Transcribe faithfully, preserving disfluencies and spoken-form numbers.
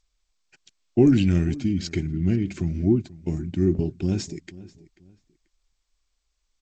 Ordinary teas can be made from wood or durable plastic.